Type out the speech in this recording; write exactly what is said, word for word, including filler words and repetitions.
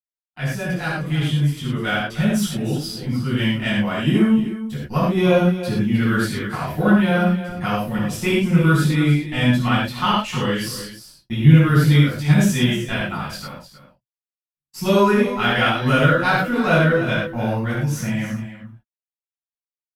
I sent applications to about ten schools, including N Y U, to Columbia, to the University of California, to California State University, and to my top choice, the University of Tennessee at Knoxville. Slowly, I got letter after letter that all read the same.